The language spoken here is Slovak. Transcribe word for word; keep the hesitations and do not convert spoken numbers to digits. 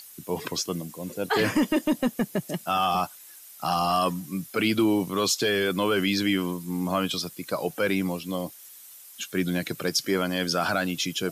po poslednom koncerte. A, a prídu proste nové výzvy, hlavne čo sa týka opery, možno už prídu nejaké predspievanie v zahraničí, čo je